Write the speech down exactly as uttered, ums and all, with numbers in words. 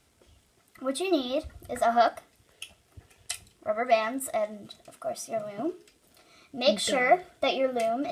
what you need is a hook, rubber bands, and of course your loom. Make sure that your loom